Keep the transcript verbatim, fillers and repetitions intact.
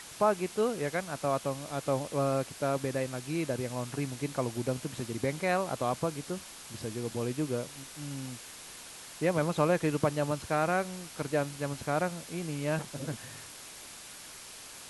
apa gitu ya kan, atau atau atau uh, kita bedain lagi dari yang laundry, mungkin kalau gudang tuh bisa jadi bengkel atau apa gitu, bisa juga, boleh juga. Hmm. Ya memang soalnya kehidupan zaman sekarang, kerjaan zaman sekarang ini ya